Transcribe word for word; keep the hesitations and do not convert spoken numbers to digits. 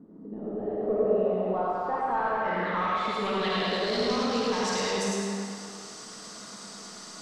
know that Courtney loves to dress up and how she's one of my